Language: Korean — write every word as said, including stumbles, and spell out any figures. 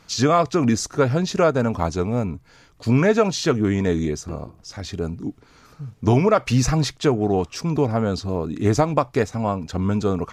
지정학적 리스크가 현실화되는 과정은 국내 정치적 요인에 의해서 사실은 너무나 비상식적으로 충돌하면서 예상 밖의 상황 전면전으로